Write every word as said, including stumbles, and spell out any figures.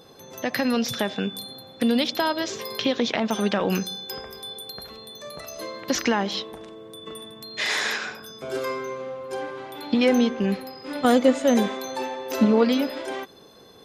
Da können wir uns treffen. Wenn du nicht da bist, kehre ich einfach wieder um. Bis gleich. Die Eremiten. Folge fünf. Joli